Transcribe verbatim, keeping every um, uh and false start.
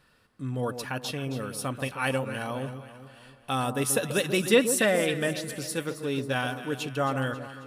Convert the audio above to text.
more touching or something. I don't know. Uh, they said they, they did say mention specifically that Richard Donner